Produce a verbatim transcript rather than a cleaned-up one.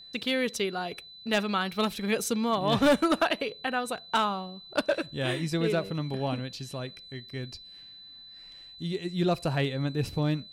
security, like, never mind, we'll have to go get some more. Yeah. Like, and I was like, oh. Yeah, he's always really? Up for number one, which is like a good... You, you love to hate him at this point.